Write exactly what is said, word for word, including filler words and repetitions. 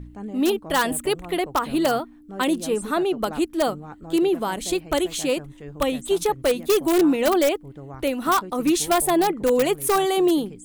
मी ट्रान्स्क्रिप्टकडे पाहिलं आणि जेव्हा मी बघितलं की मी वार्षिक परीक्षेत पैकीच्या पैकी गुण मिळवलेत तेव्हा अविश्वासानं डोळेच चोळले मी.